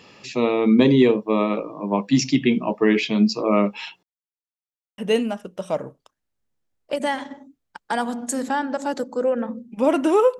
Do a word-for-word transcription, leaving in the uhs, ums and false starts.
many of, uh, of our peacekeeping operations are هدلنا في التخرج. ايه ده؟ انا كنت فعلا دفعة الكورونا برضو.